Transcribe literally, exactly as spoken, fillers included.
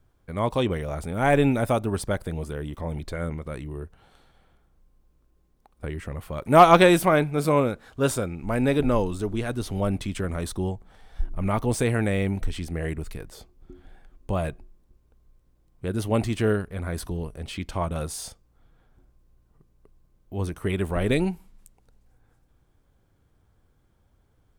And I'll call you by your last name. I didn't. I thought the respect thing was there. You calling me Tim? I thought you were. I thought you were trying to fuck. No, okay, it's fine. Listen, listen. My nigga knows that we had this one teacher in high school. I'm not gonna say her name because she's married with kids. But we had this one teacher in high school, and she taught us. Was it creative writing?